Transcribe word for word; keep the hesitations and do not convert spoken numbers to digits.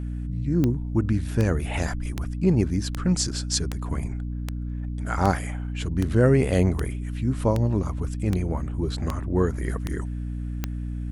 "You would be very happy with any of these princes," said the queen, "and I shall be very angry if you fall in love with anyone who is not worthy of you."